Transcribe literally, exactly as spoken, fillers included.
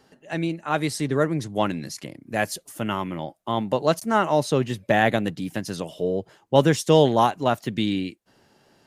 I mean, obviously the Red Wings won in this game. That's phenomenal. Um, but let's not also just bag on the defense as a whole. While there's still a lot left to be